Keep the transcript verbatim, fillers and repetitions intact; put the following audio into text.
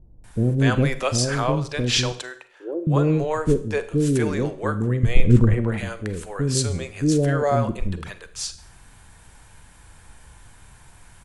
Family thus housed and sheltered, one more bit of filial work remained for Abraham before assuming his virile independence.